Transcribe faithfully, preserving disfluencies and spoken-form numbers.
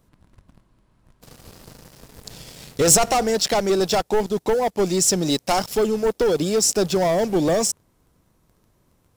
Exatamente, Camila, de acordo com a Polícia Militar, foi um motorista de uma ambulância